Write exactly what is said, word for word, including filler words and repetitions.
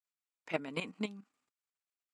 permanentning,